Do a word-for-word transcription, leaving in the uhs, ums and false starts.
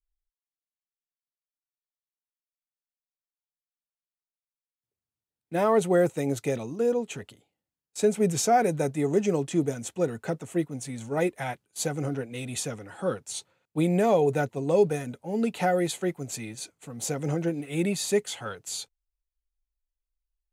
Now is where things get a little tricky. Since we decided that the original two-band splitter cut the frequencies right at seven hundred eighty-seven hertz, we know that the low band only carries frequencies from seven hundred eighty-six hertz